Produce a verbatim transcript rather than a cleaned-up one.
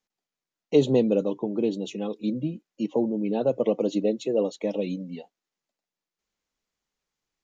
És membre del Congrés Nacional Indi i fou nominada per la presidència de l'Esquerra Índia.